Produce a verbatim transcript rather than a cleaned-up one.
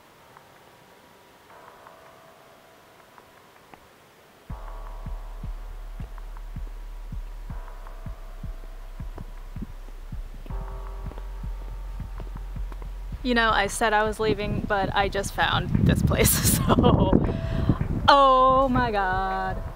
You know, I said I was leaving, but I just found this place, so... Oh my god.